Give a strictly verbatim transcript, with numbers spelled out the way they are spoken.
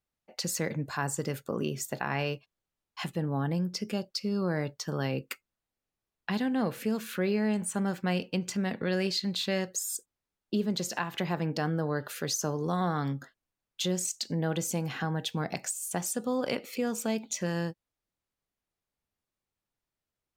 to certain positive beliefs that I have been wanting to get to, or to like, I don't know, feel freer in some of my intimate relationships, even just after having done the work for so long, just noticing how much more accessible it feels like to